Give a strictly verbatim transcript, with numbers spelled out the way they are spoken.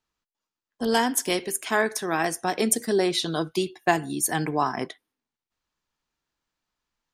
The landscape is characterized by intercalation of deep valleys and wide.